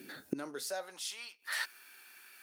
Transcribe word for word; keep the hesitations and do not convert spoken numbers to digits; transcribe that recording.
Number seven sheet.